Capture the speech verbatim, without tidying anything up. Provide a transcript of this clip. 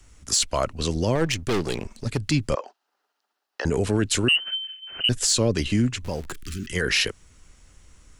The spot was a large building like a depot, and over its roof, Smith saw the huge bulk of an airship.